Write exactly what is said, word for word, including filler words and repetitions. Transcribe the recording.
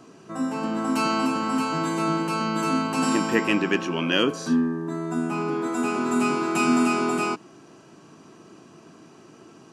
You can pick individual notes.